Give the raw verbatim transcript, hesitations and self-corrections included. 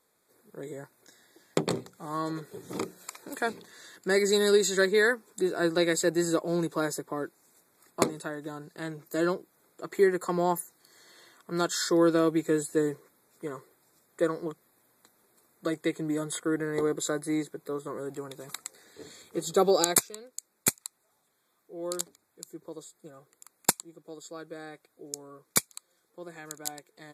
right here. Um, okay. Magazine releases right here. This, I, like I said, this is the only plastic part on the entire gun, and they don't appear to come off. I'm not sure though, because they, you know, they don't look like they can be unscrewed in any way besides these, but those don't really do anything. It's double action, or if you pull the, you know, you can pull the slide back or pull the hammer back, and